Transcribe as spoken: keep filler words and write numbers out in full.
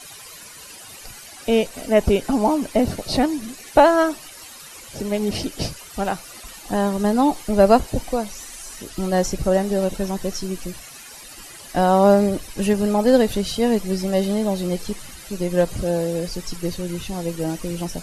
Et la télécommande, elle fonctionne pas. C'est magnifique. Voilà. Alors maintenant, on va voir pourquoi on a ces problèmes de représentativité. Alors, euh, je vais vous demander de réfléchir et de vous imaginer dans une équipe qui développe euh, ce type de solution avec de l'intelligence artificielle.